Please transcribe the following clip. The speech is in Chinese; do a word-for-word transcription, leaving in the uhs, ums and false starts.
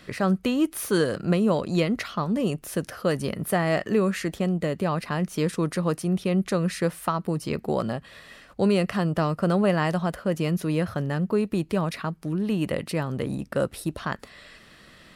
上第一次没有延长的一次特检，在六十天的调查结束之后，今天正式发布结果呢。我们也看到，可能未来的话，特检组也很难规避调查不力的这样的一个批判。